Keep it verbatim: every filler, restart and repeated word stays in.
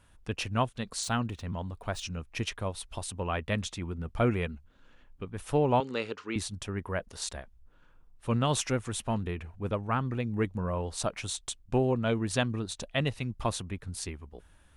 The chinovniks sounded him on the question of Chichikov's possible identity with Napoleon, but before long they had reason to regret the step, for Nozdrev responded with a rambling rigmarole such as bore no resemblance to anything possibly conceivable.